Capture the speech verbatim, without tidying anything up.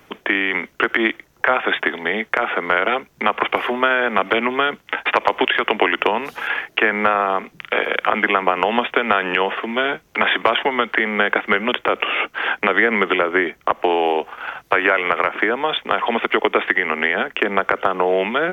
ότι πρέπει κάθε στιγμή, κάθε μέρα να προσπαθούμε να μπαίνουμε στα παπούτσια των πολιτών και να ε, αντιλαμβανόμαστε, να νιώθουμε, να συμπάσχουμε με την καθημερινότητά τους. Να βγαίνουμε δηλαδή από τα γυάλινα γραφεία μας, να ερχόμαστε πιο κοντά στην κοινωνία και να κατανοούμε